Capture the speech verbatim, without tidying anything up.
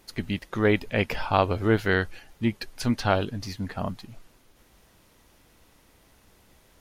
Das Gebiet Great Egg Harbor River liegt zum Teil in diesem County.